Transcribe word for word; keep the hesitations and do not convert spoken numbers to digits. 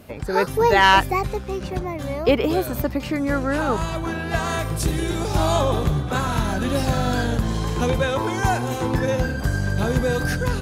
So it's Wait, that. Is that the picture in my room? It is. It's the picture in your room. I would like to hold my little hand.